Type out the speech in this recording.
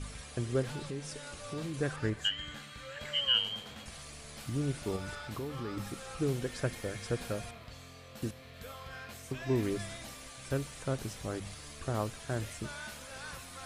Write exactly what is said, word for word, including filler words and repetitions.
And when he is fully decorated, uniformed, gold-plated, plumed, et cetera, et cetera, he is glorious, self-satisfied, proud, handsome.